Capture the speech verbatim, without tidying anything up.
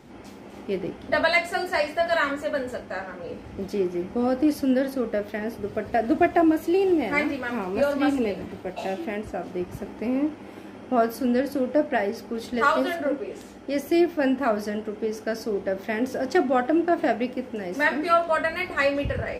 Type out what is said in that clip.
ये देखिए double XL size तक आराम से बन सकता है हम ये। जी जी बहुत ही सुंदर सूट है फ्रेंड्स। दुपट्टा दुपट्टा मसलिन में है। हाँ जी मैम हाँ, मसलिन में दुपट्टा फ्रेंड्स आप देख सकते हैं। बहुत सुंदर सूट है। प्राइस पूछ लेते हैं। ये सिर्फ वन थाउजेंड रुपीज का सूट है फ्रेंड्स। अच्छा बॉटम का फैब्रिक कितना है? मैम प्योर कॉटन है, ढाई मीटर रहेगा।